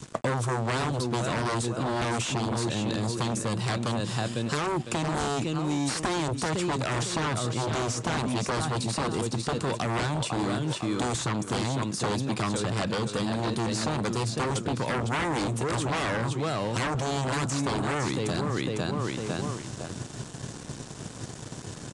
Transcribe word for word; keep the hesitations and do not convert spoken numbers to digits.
overwhelmed with all those emotions and, and things that happen. How can we, can we stay in touch with ourselves in these times? Because what you said, if the people around you do something, so it becomes a habit, then you will do the same. But if those people are worried as well, how do you not stay worried then?